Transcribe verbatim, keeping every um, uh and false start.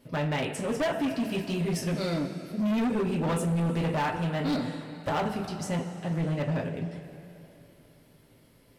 my mates, and it was about fifty-fifty who sort of mm. knew who he was and knew a bit about him, and mm. the other fifty percent had really never heard of him.